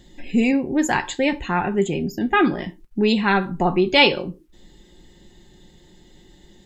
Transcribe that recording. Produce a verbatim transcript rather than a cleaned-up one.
who was actually a part of the Jameson family. We have Bobby Dale.